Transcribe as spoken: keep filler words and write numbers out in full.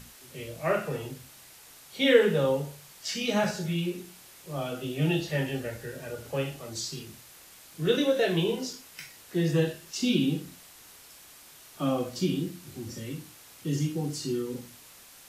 okay, arclength. Here, though, t has to be uh, the unit tangent vector at a point on C. Really what that means is that t of t, you can say, is equal to